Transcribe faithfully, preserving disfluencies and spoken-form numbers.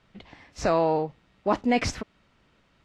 So what next?